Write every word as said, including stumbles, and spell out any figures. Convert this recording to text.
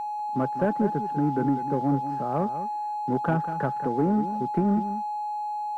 מצאתי את עצמי במסדרון צר, מוקף כפתורים, חוטים